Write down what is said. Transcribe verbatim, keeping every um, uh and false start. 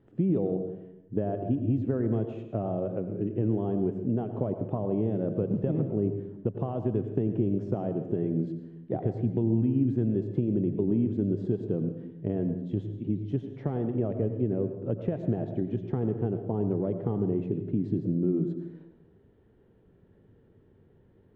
feel that he, he's very much uh, in line with not quite the Pollyanna, but mm-hmm. definitely the positive thinking side of things, yeah. because he believes in this team and he believes in the system, and just he's just trying to, you know, like a you know a chess master, just trying to kind of find the right combination of pieces and moves.